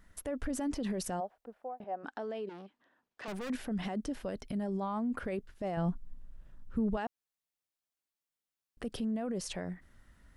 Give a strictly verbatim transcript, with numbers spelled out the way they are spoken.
There presented herself before him a lady, covered from head to foot in a long crape veil, who wept. The king noticed her,